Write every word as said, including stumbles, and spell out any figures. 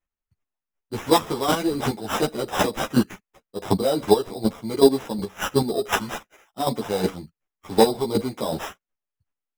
De zwarte waarde is een concept uit statistiek, dat gebruikt wordt om het gemiddelde van de verschillende opties aan te geven, gewogen met hun kans.